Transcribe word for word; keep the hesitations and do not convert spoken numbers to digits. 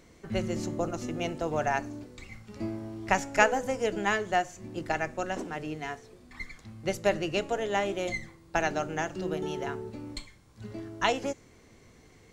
Desde su conocimiento voraz. Cascadas de guirnaldas y caracolas marinas desperdigué por el aire para adornar tu venida. Aire